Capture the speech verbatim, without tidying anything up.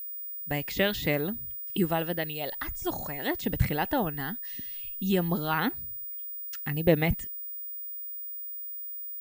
בהקשר של יובל ודניאל, את זוכרת שבתחילת העונה היא אמרה, אני באמת